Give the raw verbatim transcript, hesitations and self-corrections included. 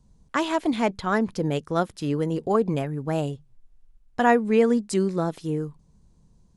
I haven't had time to make love to you in the ordinary way, but I really do love you.